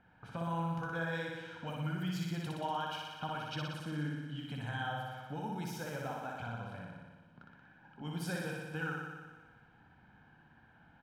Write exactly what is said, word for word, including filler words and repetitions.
phone per day, what movies you get to watch, how much junk food you can have, what would we say about that kind of a family? We would say that they're